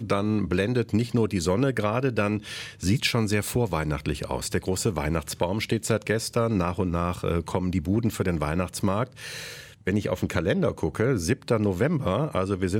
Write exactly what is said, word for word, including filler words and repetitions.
dann blendet nicht nur die Sonne gerade, dann sieht schon sehr vorweihnachtlich aus. Der große Weihnachtsbaum steht seit gestern, nach und nach äh, kommen die Buden für den Weihnachtsmarkt. Wenn ich auf den Kalender gucke, siebter November, also wir sind